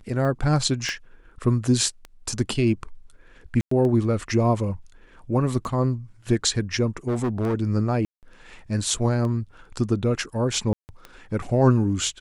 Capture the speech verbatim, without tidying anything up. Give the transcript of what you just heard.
In our passage from this to the Cape, before we left Java, one of the convicts had jumped overboard in the night and swam to the Dutch arsenal at Hornroost,